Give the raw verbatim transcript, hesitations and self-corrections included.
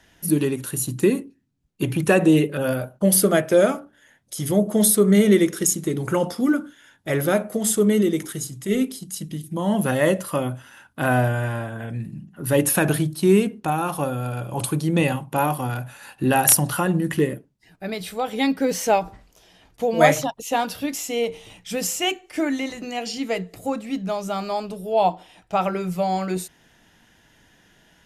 de l'électricité, et puis tu as des euh, consommateurs qui vont consommer l'électricité. Donc l'ampoule, elle va consommer l'électricité qui typiquement va être euh, va être fabriquée par euh, entre guillemets hein, par euh, la centrale nucléaire. Ouais, mais tu vois, rien que ça. Pour moi, c'est Ouais, c'est un truc, c'est, je sais que l'énergie va être produite dans un endroit par le vent, le